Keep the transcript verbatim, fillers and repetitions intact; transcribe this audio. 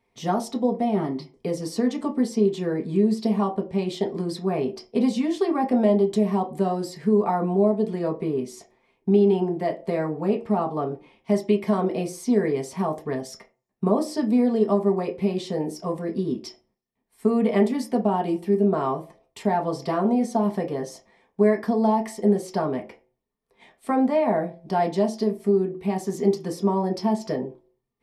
Adjustable band is a surgical procedure used to help a patient lose weight. It is usually recommended to help those who are morbidly obese, meaning that their weight problem has become a serious health risk. Most severely overweight patients overeat. Food enters the body through the mouth, travels down the esophagus, where it collects in the stomach. From there, digestive food passes into the small intestine.